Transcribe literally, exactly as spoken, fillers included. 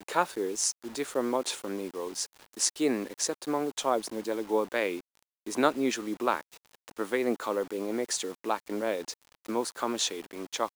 Kafirs, who differ much from Negroes, the skin, except among the tribes near Delagoa Bay, is not usually black, the prevailing colour being a mixture of black and red, the most common shade being chocolate.